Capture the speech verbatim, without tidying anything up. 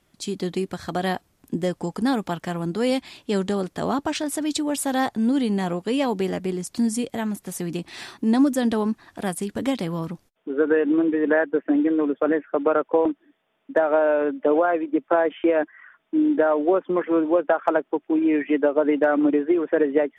چې د دوی په خبره د کوکنارو پر کروندو یو ډول توا پاشل سوي چې ورسره نوري ناروغي او بېلابېل ستونزې رامنځته شوې دي. نه مو ځنډوم، راځئ په ګډه وورو. زه د هلمند ولایت د سنګین ولسوالۍ خبره کوم. دغه دواوې د پاشي دا اوس موږ اوس دا خلک په پوهېږي دغه د مریضۍ ورسره زیات